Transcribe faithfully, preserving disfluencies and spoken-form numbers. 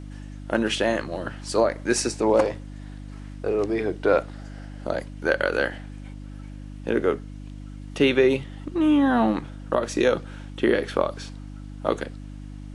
understand it more. So like this is the way that it'll be hooked up, like there, right there. It'll go T V, Roxio, to your Xbox. Okay.